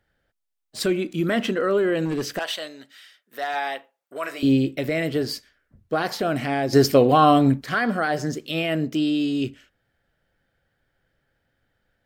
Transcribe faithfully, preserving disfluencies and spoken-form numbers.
So you, you mentioned earlier in the discussion that one of the advantages Blackstone has is the long time horizons and the